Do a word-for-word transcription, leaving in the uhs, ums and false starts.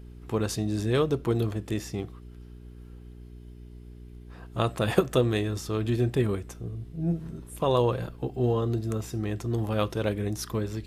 por assim dizer, ou depois de noventa e cinco? Ah tá, eu também, eu sou de oitenta e oito. Falar o, o, o ano de nascimento não vai alterar grandes coisas aqui.